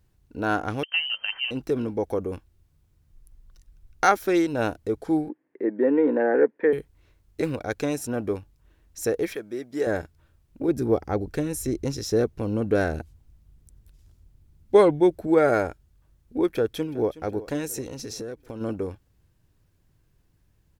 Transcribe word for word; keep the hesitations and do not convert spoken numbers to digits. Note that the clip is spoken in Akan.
na aho ntem no bɔkɔdo. Afei na eku ebien no nyinaa reper ehu akansi no do. Sɛ ehwɛ beebi a wodzi wɔ agokansi nhyehyɛe pon no do a ball bokuw a wotwa to no wɔ agokansi nhyehyɛe pon no do.